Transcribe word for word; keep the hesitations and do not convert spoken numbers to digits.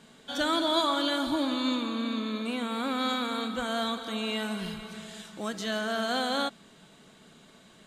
ترى لهم من باقية وجاء